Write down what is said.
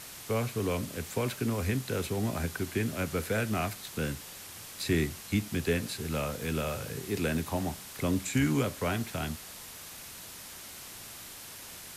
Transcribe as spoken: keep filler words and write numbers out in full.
spørgsmål om, at folk skal nå at hente deres unger og have købt ind, og være færdig med aftensmaden til Hit med Dans, eller, eller et eller andet kommer. klokken tyve er primetime.